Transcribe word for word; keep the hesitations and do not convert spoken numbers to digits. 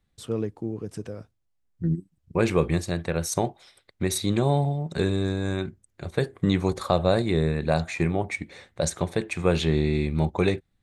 construire les cours, et cetera. Mm. Ouais, je vois bien, c'est intéressant. Mais sinon, euh, en fait, niveau travail, euh, là actuellement, tu, parce qu'en fait, tu vois, j'ai mon collègue